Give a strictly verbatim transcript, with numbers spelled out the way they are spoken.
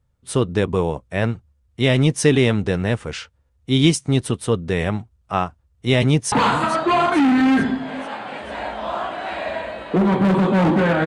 пятьсот дэ бэ о эн, и они цели эм дэ нефеш, и есть не пятьсот дэ эм, а, и они цели...